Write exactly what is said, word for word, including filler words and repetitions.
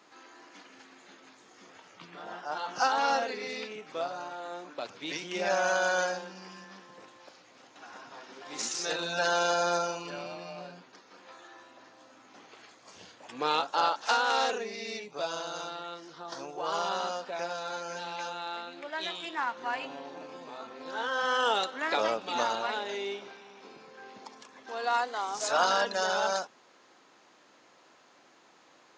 Maaari bang pagbigyan? Miss na lang. Maaari bang hawakan? Wala lang tinapay. Mga kamay. Wala na. Sana